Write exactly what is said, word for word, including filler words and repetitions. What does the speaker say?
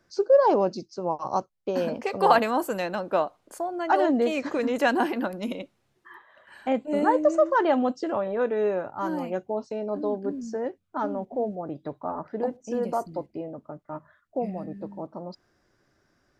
つぐらいは実はあって結構ありますね。なんかそんなに大きい国じゃないのにえっと、ナイトサファリはもちろん夜あの、はい、夜行性の動物、うんうん、あのコウモリとかフルーツバットっていうのかな、コウモリとかを楽し